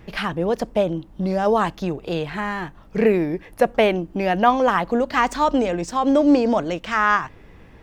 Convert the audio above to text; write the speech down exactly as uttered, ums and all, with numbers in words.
ค่ะไม่ว่าจะเป็นเนื้อวากิว เอ ห้า หรือจะเป็นเนื้อน่องลายคุณลูกค้าชอบเหนียวหรือชอบนุ่มมีหมดเลยค่ะ